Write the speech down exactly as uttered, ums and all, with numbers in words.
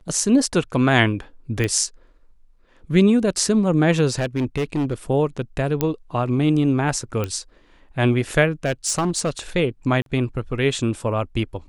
A sinister command, this. We knew that similar measures had been taken before the terrible Armenian massacres, and we felt that some such fate might be in preparation for our people.